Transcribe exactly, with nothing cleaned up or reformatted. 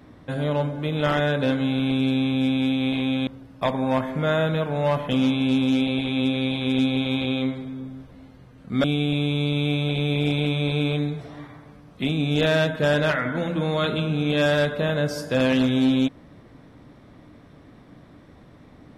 رب العالمين الرحمن الرحيم مين إياك نعبد وإياك نستعين